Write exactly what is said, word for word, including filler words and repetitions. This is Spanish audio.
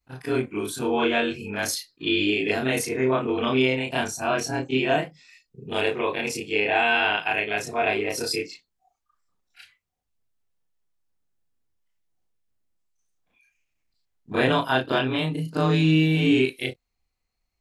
o incluso voy al gimnasio. Y déjame decirte, cuando uno viene cansado de esas actividades, no le provoca ni siquiera arreglarse para ir a esos sitios. Bueno, actualmente estoy